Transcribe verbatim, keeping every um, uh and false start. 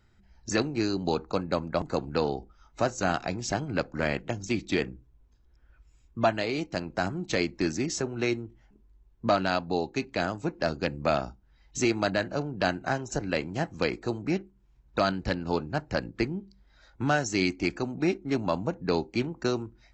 giống như một con đom đóm khổng lồ phát ra ánh sáng lập lòe đang di chuyển. Bà nãy thằng Tám chạy từ dưới sông lên, bảo là bộ cái cá vứt ở gần bờ, gì mà đàn ông đàn an sao lại nhát vậy không biết, toàn thần hồn nát thần tính. Ma gì thì không biết, nhưng mà mất đồ kiếm cơm